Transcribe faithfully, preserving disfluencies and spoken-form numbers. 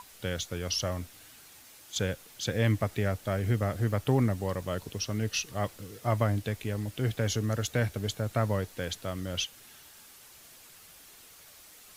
suhteesta, jossa on se, se empatia tai hyvä, hyvä tunnevuorovaikutus on yksi avaintekijä, mutta yhteisymmärrys tehtävistä ja tavoitteista on myös